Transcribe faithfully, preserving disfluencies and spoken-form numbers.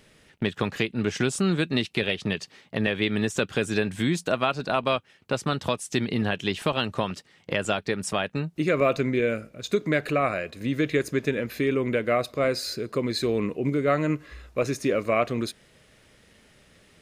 Mit konkreten Beschlüssen wird nicht gerechnet. N R W-Ministerpräsident Wüst erwartet aber, dass man trotzdem inhaltlich vorankommt. Er sagte im Zweiten: Ich erwarte mir ein Stück mehr Klarheit. Wie wird jetzt mit den Empfehlungen der Gaspreiskommission umgegangen? Was ist die Erwartung des